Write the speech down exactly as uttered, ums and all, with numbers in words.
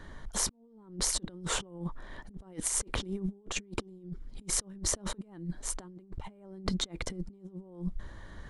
A small lamp stood on the floor, and by its sickly, watery gleam he saw himself again, standing pale and dejected near the wall.